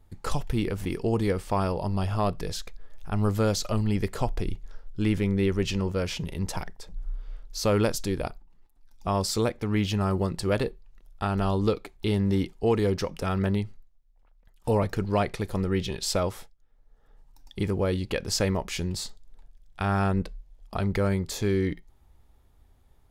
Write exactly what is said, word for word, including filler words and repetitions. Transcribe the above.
a copy of the audio file on my hard disk and reverse only the copy, leaving the original version intact. So let's do that. I'll select the region I want to edit, and I'll look in the audio drop-down menu, or I could right click on the region itself. Either way you get the same options, and I'm going to